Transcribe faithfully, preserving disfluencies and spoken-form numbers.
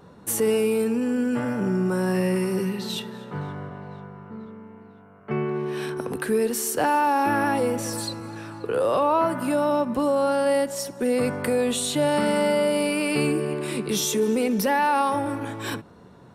Saying much, I'm criticized, but all your bullets ricochet. You shoot me down,